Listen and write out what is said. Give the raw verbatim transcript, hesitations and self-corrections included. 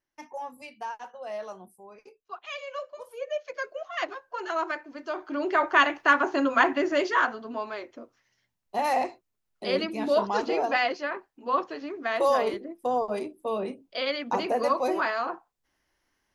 Convidado ela, não foi? Ele não convida e fica com raiva quando ela vai com o Vítor Krum, que é o cara que estava sendo mais desejado do momento. É. Ele, ele morto de inveja, ela. morto de inveja foi, ele. Foi, foi. Ele brigou depois, com ela.